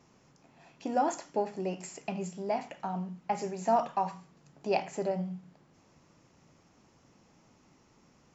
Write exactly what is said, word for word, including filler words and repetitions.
He lost both legs and his left arm as a result of the accident.